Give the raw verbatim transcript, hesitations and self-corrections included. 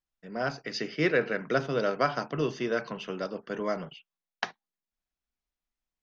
Además, exigir el reemplazo de las bajas producidas con soldados peruanos.